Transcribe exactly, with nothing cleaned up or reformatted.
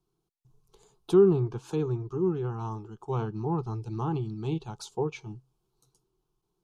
Turning the failing brewery around required more than the money in Maytag's fortune.